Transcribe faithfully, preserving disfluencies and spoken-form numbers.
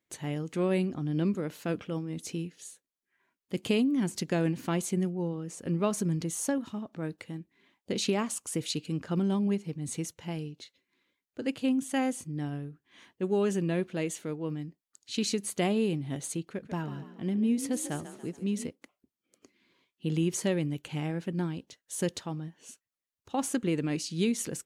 tale drawing on a number of folklore motifs. The king has to go and fight in the wars, and Rosamund is so heartbroken that she asks if she can come along with him as his page. But the king says no, the wars are no place for a woman. She should stay in her secret bower and amuse herself with music. He leaves her in the care of a knight, Sir Thomas, possibly the most useless